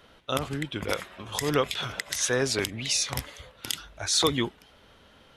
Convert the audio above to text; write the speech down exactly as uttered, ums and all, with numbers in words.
un rue de la Vreloppe, seize, huit cents à Soyaux